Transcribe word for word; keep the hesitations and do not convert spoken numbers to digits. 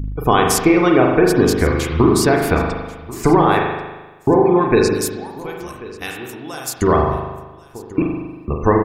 Find Scaling Up Business Coach Bruce Eckfeldt. Thrive, grow your business more quickly and with less drama. The program